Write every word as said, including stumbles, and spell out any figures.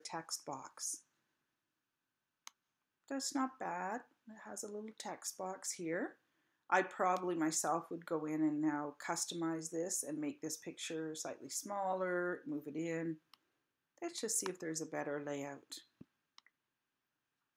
text box. That's not bad. It has a little text box here. I probably myself would go in and now customize this and make this picture slightly smaller, move it in. Let's just see if there's a better layout.